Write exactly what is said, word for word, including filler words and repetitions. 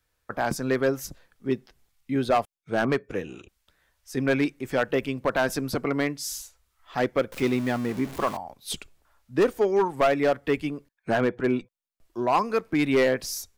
potassium levels with use of Ramipril. Similarly, if you are taking potassium supplements, hyperkalemia may be pronounced. Therefore, while you are taking Ramipril longer periods,